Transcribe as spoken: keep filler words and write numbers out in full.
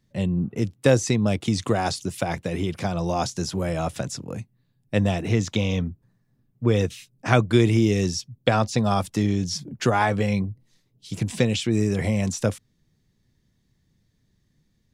And it does seem like he's grasped the fact that he had kind of lost his way offensively and that his game with how good he is bouncing off dudes, driving, he can finish with either hand, stuff